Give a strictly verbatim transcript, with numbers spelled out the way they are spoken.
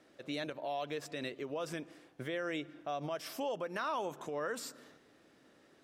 at the end of August, and it, it wasn't very uh, much full. But now, of course,